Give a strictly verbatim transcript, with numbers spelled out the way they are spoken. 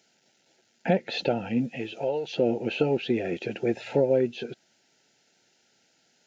Eckstein is also associated with Freud's